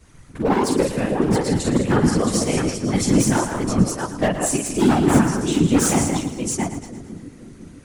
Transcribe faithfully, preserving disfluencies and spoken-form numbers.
Widespread reports to the Council of State that himself that sixty should be sent.